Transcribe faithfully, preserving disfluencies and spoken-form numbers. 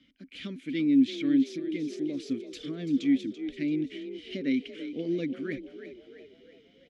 A comforting insurance against loss of time due to pain, headache, or la grippe.